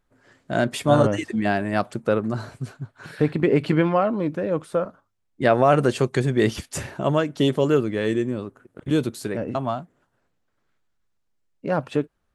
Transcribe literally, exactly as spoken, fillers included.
Yani pişman da Evet. değilim yani yaptıklarımdan. Peki bir ekibin var mıydı yoksa Ya vardı da çok kötü bir ekipti. Ama keyif alıyorduk ya, eğleniyorduk. Ölüyorduk ya, sürekli ama yapacak